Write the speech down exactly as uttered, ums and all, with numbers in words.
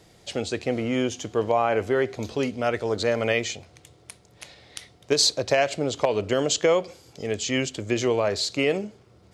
That can be used to provide a very complete medical examination. This attachment is called a dermoscope, and it's used to visualize skin.